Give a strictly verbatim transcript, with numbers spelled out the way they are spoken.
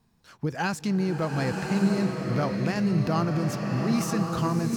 with asking me about my opinion about Landon Donovan's recent comments